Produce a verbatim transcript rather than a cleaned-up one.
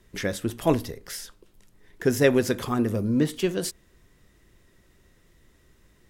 interest was politics, because there was a kind of a mischievous